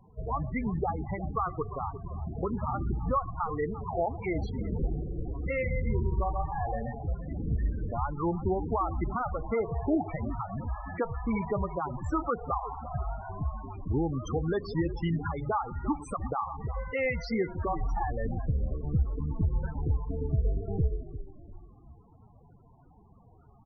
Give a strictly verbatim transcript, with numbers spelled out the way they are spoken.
ความยิ่งใหญ่แห่งปรากฏการณ์ค้นหาสุดยอดทาเลนต์ของเอเชียเอเชียก็แพ้แล้วการรวมตัวกว่าสิบห้าประเทศผู้แข่งขันกับสี่กรรมการซุปเปอร์สตาร์ร่วมชมและเชียร์ทีมไทยได้ทุกสัปดาห์เอเชียก็แพ้แล้ว